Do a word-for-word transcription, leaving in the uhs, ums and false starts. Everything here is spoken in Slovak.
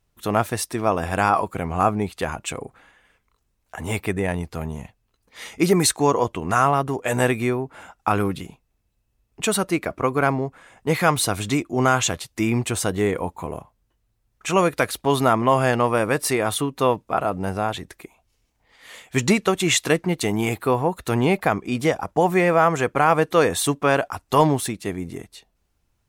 kto na festivale hrá okrem hlavných ťahačov. A niekedy ani to nie. Ide mi skôr o tú náladu, energiu a ľudí. Čo sa týka programu, nechám sa vždy unášať tým, čo sa deje okolo. Človek tak spozná mnohé nové veci a sú to parádne zážitky. Vždy totiž stretnete niekoho, kto niekam ide a povie vám, že práve to je super a to musíte vidieť.